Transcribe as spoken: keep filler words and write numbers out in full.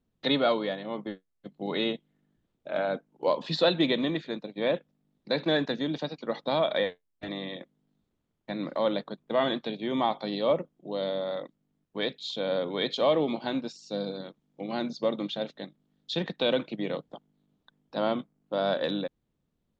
غريبه قوي يعني. هو بيبقوا ايه؟ آه في سؤال بيجنني في الانترفيوهات، لقيت ان الانترفيو اللي فاتت اللي رحتها يعني، كان اقول لك كنت بعمل انترفيو مع طيار و واتش واتش ار ومهندس، آه، ومهندس برضو مش عارف، كان شركه طيران كبيره وبتاع. تمام.